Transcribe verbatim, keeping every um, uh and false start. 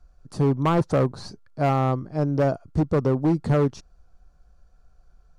to my folks um, and the people that we coach